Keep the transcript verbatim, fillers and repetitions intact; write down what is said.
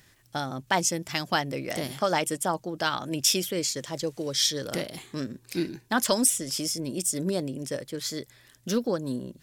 呃半身瘫痪的人，后来一直照顾到你七岁时他就过世了。对，嗯嗯。然后从此其实你一直面临着，就是如果你